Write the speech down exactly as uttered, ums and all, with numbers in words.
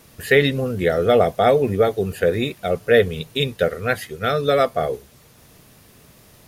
El Consell Mundial de la Pau li va concedir el Premi Internacional de la Pau.